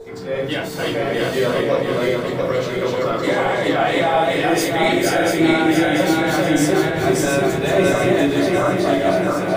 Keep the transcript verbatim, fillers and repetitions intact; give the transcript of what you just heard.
Yes, I yeah, yeah, yeah, yeah, yeah, yeah, yeah, yeah, yeah,